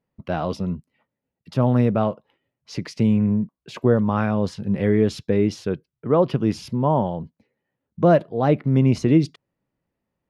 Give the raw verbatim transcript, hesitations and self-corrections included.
thousand. It's only about sixteen square miles in area space, so relatively small. But like many cities,